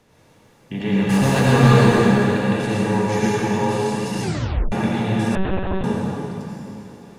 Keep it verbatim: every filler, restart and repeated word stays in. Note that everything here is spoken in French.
Il est le fondateur de